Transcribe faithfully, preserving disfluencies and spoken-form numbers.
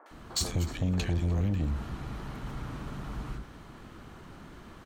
Surfing, getting ready.